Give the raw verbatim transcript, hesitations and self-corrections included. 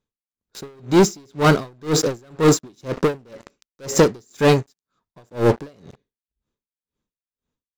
So this is one of those examples which happen that tested the strength of our plan.